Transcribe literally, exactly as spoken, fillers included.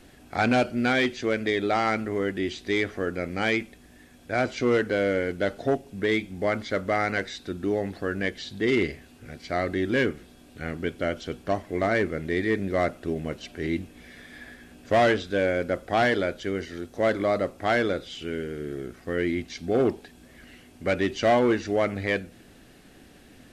And at nights when they land where they stay for the night, that's where the, the cook bake bunch of bannocks to do them for next day. That's how they live. Uh, but that's a tough life, and they didn't got too much paid. As far as the, the pilots, there was quite a lot of pilots uh, for each boat. But it's always one head